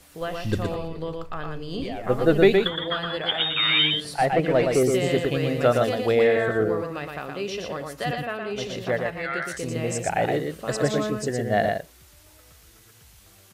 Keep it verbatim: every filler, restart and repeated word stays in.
flesh tone look on me. Yeah, the, the, the big the one that I use. I think like his, his opinions on like where or with my foundation or instead of foundation, if I'm having a good skin day, misguided, especially considering that